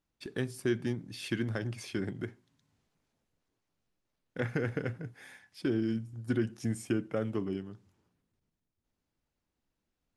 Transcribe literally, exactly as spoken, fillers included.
En sevdiğin şirin hangisi şirindi? Şey, direkt cinsiyetten dolayı mı?